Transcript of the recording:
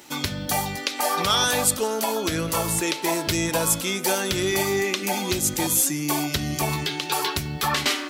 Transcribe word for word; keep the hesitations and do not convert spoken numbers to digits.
Mas como eu não sei perder as que ganhei e esqueci,